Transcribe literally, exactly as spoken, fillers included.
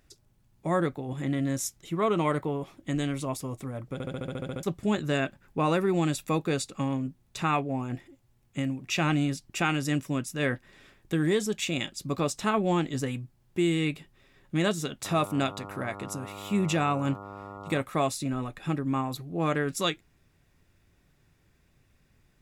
article, and in this, he wrote an article, and then there's also a thread, but uh, the point that while everyone is focused on Taiwan and Chinese China's influence there, there is a chance, because Taiwan is a big, I mean, that's a tough nut to crack. It's a huge island. You got to cross, you know, like one hundred miles of water. It's like,